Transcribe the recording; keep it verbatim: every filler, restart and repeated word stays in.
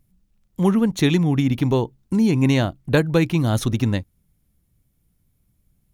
മുഴുവൻ ചെളി മൂടിയിരിക്കുമ്പോ നീ എങ്ങനെയാ ഡട്ട് ബൈക്കിംഗ് ആസ്വദിക്കുന്നെ?